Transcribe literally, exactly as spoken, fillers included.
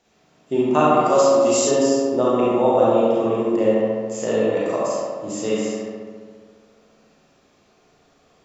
in part because musicians now make more money touring than selling records he says